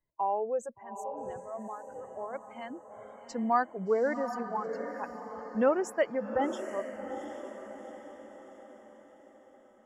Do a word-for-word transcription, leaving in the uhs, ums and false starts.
Always a pencil, never a marker or a pen, to mark where it is you want to cut. Notice that your bench hook